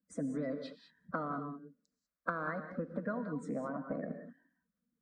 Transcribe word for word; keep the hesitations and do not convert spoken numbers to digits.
and Rich, um, I put the Golden Seal out there.